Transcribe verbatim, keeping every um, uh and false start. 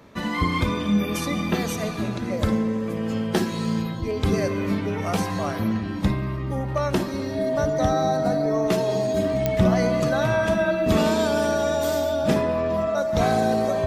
Through sickness and in health, till death do us part. Upang di magkalayo, kailanman magkatayo.